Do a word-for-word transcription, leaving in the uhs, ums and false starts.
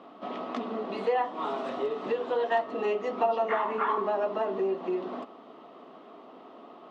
bize bir kılık etmedi, balalarıyla beraber verdim.